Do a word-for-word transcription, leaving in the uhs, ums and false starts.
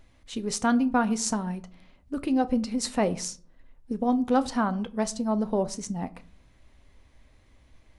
She was standing by his side, looking up into his face, with one gloved hand resting on the horse's neck.